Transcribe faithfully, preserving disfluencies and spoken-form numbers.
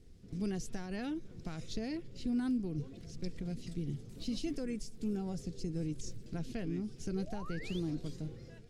Bună seara, pace și un an bun. Sper că va fi bine. Și ce doriți dumneavoastră, ce doriți? La fel, nu? Sănătatea e cel mai important.